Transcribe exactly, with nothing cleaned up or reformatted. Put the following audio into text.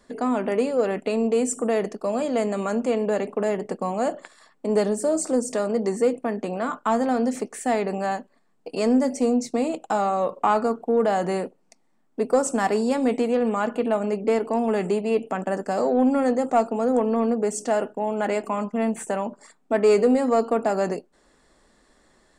Already ஒரு ten days கூட எடுத்துக்கோங்க, இல்லை இந்த மந்த் எண்ட் வரைக்கும் கூட எடுத்துக்கோங்க. இந்த ரிசோர்ஸ் லிஸ்ட்டை வந்து டிசைட் பண்ணிட்டீங்கன்னா அதில் வந்து ஃபிக்ஸ் ஆகிடுங்க. எந்த சேஞ்சுமே ஆகக்கூடாது. பிகாஸ் நிறைய மெட்டீரியல் மார்க்கெட்டில் வந்துக்கிட்டே இருக்கும். உங்களை டிவியேட் பண்ணுறதுக்காக ஒன்று ஒன்று பார்க்கும்போது ஒன்று ஒன்று பெஸ்ட்டாக இருக்கும், நிறைய கான்ஃபிடென்ஸ் தரும். பட் எதுவுமே ஒர்க் அவுட் ஆகாது.